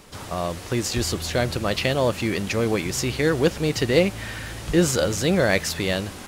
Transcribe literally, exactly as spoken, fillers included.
Uh, please do subscribe to my channel if you enjoy what you see here. With me today is uh, Zinger X P N.